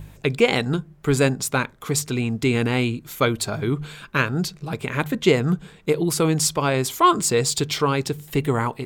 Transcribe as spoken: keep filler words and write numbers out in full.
again presents that crystalline D N A photo, and, like it had for Jim, it also inspires Francis to try to figure out its